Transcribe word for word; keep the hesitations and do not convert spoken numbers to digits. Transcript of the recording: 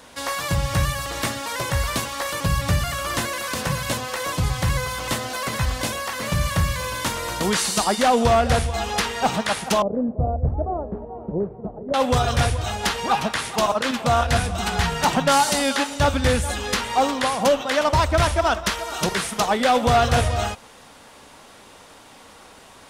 واسمع يا ولد احنا كبار البلد كمان. واسمع يا ولد احنا كبار البلد، احنا ابن نابلس اللهم يلا معاك كمان كمان. واسمع يا ولد